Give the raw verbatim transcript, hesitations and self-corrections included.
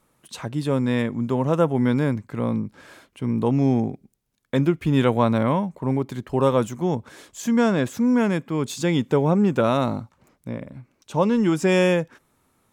자기 전에 운동을 하다 보면은 그런 좀 너무 엔돌핀이라고 하나요? 그런 것들이 돌아가지고 수면에, 숙면에 또 지장이 있다고 합니다. 네. 저는 요새